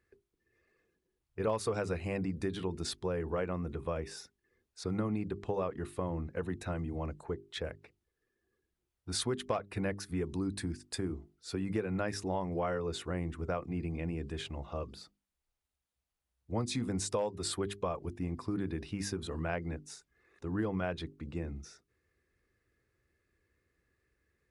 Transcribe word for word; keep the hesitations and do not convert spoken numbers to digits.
It also has a handy digital display right on the device, so no need to pull out your phone every time you want a quick check. The SwitchBot connects via Bluetooth too, so you get a nice long wireless range without needing any additional hubs. Once you've installed the SwitchBot with the included adhesives or magnets, the real magic begins.